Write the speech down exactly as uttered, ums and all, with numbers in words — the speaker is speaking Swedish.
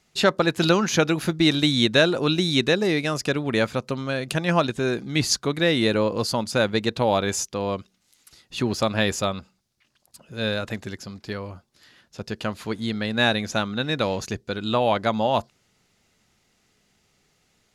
köpa lite lunch. Jag drog förbi Lidl, och Lidl är ju ganska roliga för att de kan ju ha lite mysk och grejer och, och sånt så här vegetariskt och tjosan hejsan. Eh, jag tänkte liksom till att, så att jag kan få i mig näringsämnen idag och slipper laga mat.